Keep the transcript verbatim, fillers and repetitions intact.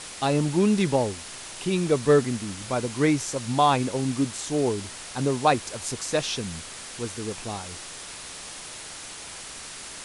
I am Gundebald, King of Burgundy, by the grace of mine own good sword and the right of succession, was the reply.